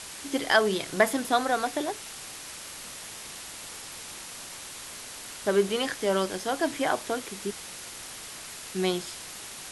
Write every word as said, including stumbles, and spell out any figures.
كتير قوي يعني. باسم سمرة مثلا. طب اديني اختيارات، اصل هو كان فيه ابطال كتير. ماشي